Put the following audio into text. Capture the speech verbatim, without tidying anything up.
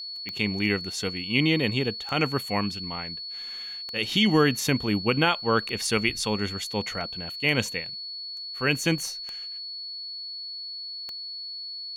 became leader of the Soviet Union, and he had a ton of reforms in mind that he worried simply would not work if Soviet soldiers were still trapped in Afghanistan. For instance,